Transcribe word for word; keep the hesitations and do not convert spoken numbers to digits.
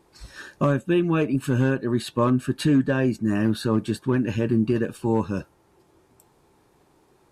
I've been waiting for her to respond for two days now, so I just went ahead and did it for her.